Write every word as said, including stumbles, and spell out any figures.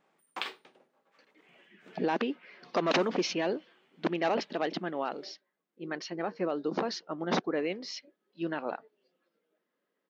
L'avi, com a bon oficial, dominava els treballs manuals i m'ensenyava a fer baldufes amb un escuradents i un aglà.